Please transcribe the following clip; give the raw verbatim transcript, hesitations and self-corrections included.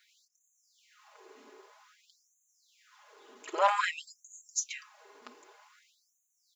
Ломай меня полностью.